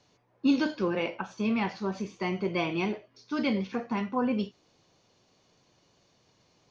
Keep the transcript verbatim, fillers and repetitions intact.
Il dottore, assieme al suo assistente Daniel, studia nel frattempo le vittime